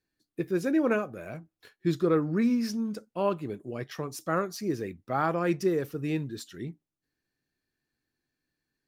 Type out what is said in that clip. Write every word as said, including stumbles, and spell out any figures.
If there's anyone out there who's got a reasoned argument why transparency is a bad idea for the industry,